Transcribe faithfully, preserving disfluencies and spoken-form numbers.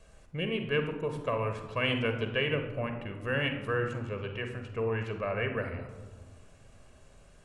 Many biblical scholars claim that the data point to variant versions of the different stories about Abraham.